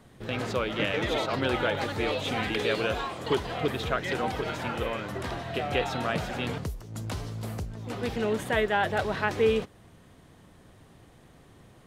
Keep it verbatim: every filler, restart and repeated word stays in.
Thing. So yeah, it was just, I'm really grateful for the opportunity to be able to put put this tracksuit on, put this singlet on, and get get some races in. I think we can all say that that we're happy.